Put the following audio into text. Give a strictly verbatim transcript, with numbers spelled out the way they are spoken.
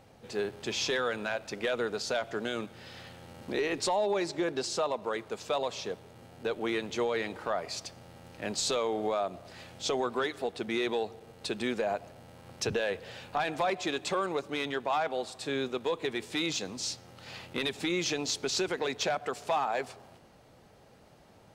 to, to share in that together this afternoon. It's always good to celebrate the fellowship that we enjoy in Christ. And so, um, so we're grateful to be able to do that today. I invite you to turn with me in your Bibles to the book of Ephesians. In Ephesians, specifically chapter five.